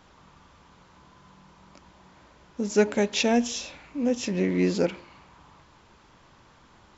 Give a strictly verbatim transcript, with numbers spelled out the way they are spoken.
закачать на телевизор